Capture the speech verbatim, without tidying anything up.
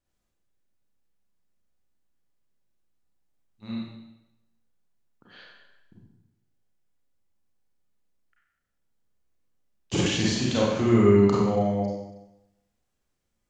Tu veux que je t'explique un peu euh, comment,